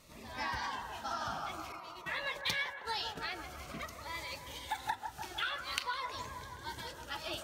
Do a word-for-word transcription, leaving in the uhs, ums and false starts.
I'm an athlete. I'm athletic. I'm funny. I think.